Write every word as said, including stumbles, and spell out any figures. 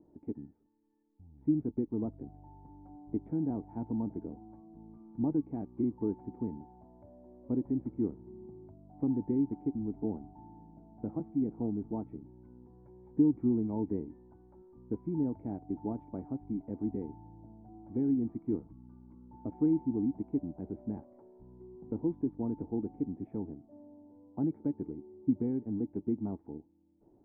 The kittens. Seems a bit reluctant. It turned out half a month ago. Mother cat gave birth to twins. But it's insecure. From the day the kitten was born. The husky at home is watching. Still drooling all day. The female cat is watched by husky every day. Very insecure. Afraid he will eat the kitten as a snack. The hostess wanted to hold a kitten to show him. Unexpectedly, he bared and licked a big mouthful.